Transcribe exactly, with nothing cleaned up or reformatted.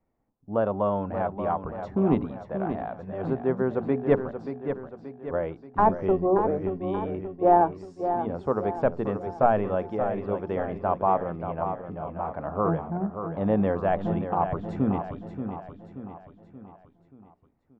let alone let have alone the opportunities have the that I have. And there's a there's a big difference, a big difference, a big difference, right? Absolutely. You could be, yeah, yeah. you know, sort of accepted in society, like, yeah, he's over there and he's not bothering me, and I'm, you know, I'm not going to hurt him. And then there's actually opportunity.